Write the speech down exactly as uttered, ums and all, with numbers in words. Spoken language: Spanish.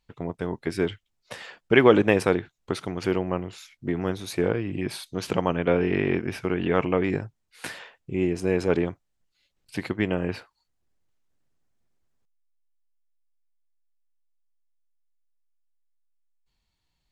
como tengo que ser. Pero igual es necesario, pues como seres humanos vivimos en sociedad y es nuestra manera de, de sobrellevar la vida y es necesaria. ¿Usted qué opina de eso?